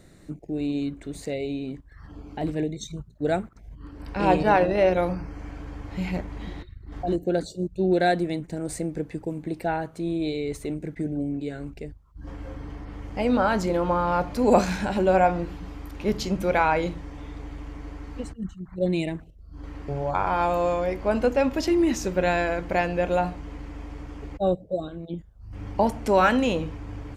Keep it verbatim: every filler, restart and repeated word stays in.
in cui tu sei a livello di cintura Ah, già, è e vero. quelli con la cintura diventano sempre più complicati e sempre più lunghi anche. Eh, immagino, ma tu allora che cintura hai? Io sono cintura nera. Wow, e quanto tempo ci hai messo per prenderla? Ho otto anni. Otto anni?